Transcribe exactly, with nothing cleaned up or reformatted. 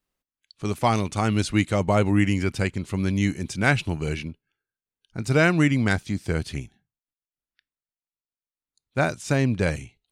For the final time this week, our Bible readings are taken from the New International Version, and today I'm reading Matthew thirteen. That same day,